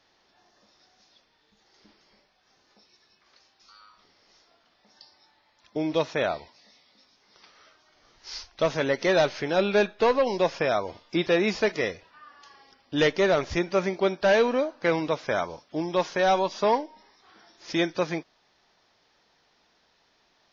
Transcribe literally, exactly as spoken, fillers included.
Un doceavo. Entonces le queda al final del todo un doceavo. Y te dice que le quedan ciento cincuenta euros, que es un doceavo. Un doceavo son ciento cincuenta.